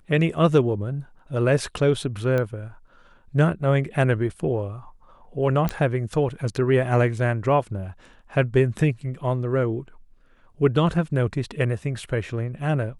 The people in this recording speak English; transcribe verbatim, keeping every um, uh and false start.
Any other woman, a less close observer, not knowing Anna before, or not having thought as Darya Alexandrovna had been thinking on the road, would not have noticed anything special in Anna.